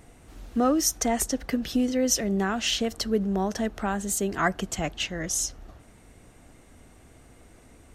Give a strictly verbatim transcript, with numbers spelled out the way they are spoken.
Most desktop computers are now shipped with multiprocessing architectures.